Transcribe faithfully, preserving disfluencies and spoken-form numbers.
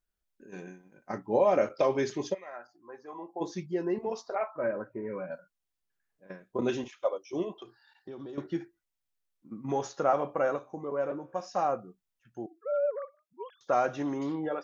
É, agora, talvez funcionasse, mas eu não conseguia nem mostrar para ela quem eu era. É, quando a gente ficava junto, eu meio que mostrava para ela como eu era no passado. Tipo, gostar de mim e ela